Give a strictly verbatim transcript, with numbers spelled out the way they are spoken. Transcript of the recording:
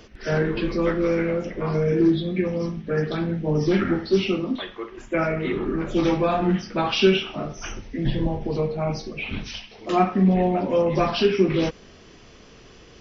در کتاب لوزونگمون دقیقا این واضح گفته شده در خداوند بخشش هست اینکه ما خدا ترس باشیم. وقتی ما بخشش رو داریم